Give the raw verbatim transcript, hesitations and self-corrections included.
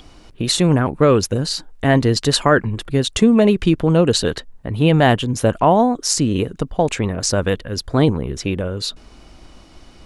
He soon outgrows this, and is disheartened because too many people notice it, and he imagines that all see the paltriness of it as plainly as he does.